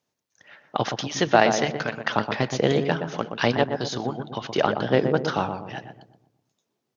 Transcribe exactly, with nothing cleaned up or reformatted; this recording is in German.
Auf diese Weise können Krankheitserreger von einer Person auf die andere übertragen werden.